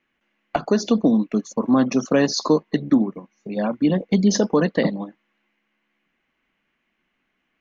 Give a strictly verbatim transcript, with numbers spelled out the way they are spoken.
A questo punto il formaggio fresco è duro, friabile e di sapore tenue.